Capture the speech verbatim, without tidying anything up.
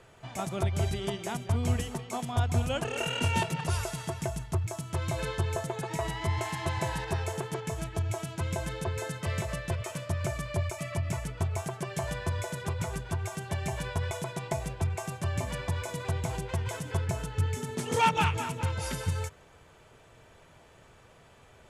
পাগল গিরি নাম কুড়ি মামা দুলড়